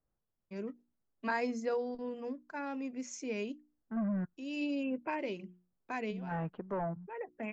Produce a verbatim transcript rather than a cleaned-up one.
dinheiro, mas eu nunca me viciei Uhum. e parei. Parei, eu, ah, Ai, que bom. vale a